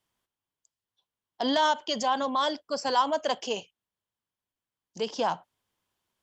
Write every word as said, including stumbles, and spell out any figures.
اللہ آپ کے جان و مال کو سلامت رکھے. دیکھیے آپ